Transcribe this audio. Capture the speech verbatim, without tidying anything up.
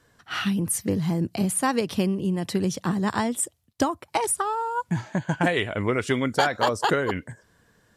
Heinz Wilhelm Esser. Wir kennen ihn natürlich alle als Doc Esser. Hi, einen wunderschönen guten Tag aus Köln.